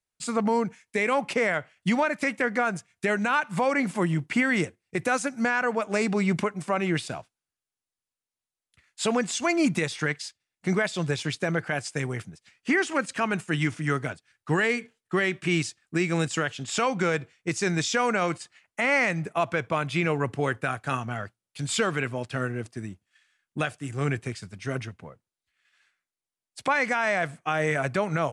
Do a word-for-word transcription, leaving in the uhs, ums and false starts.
to the moon. They don't care. You want to take their guns. They're not voting for you, period. It doesn't matter what label you put in front of yourself. So in swingy districts, congressional districts, Democrats stay away from this. Here's what's coming for you for your guns. Great, great piece, legal insurrection. So good. It's in the show notes and up at Bongino Report dot com, our conservative alternative to the lefty lunatics at the Drudge Report. It's by a guy I've, I I don't know.